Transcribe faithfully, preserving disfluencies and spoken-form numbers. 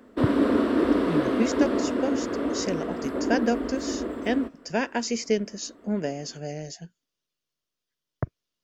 Yn de húsdokterspost sille altyd twa dokters en twa assistentes oanwêzich wêze.